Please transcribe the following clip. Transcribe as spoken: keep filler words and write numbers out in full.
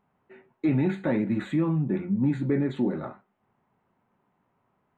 En esta edición del Miss Venezuela.